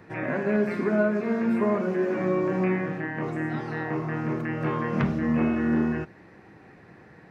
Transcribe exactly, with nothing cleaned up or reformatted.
And it's right in front of you.